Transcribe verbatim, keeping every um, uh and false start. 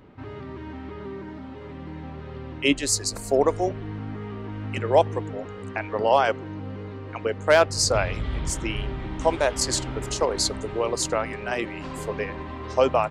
Aegis is affordable, interoperable and reliable, and we're proud to say it's the combat system of choice of the Royal Australian Navy for their Hobart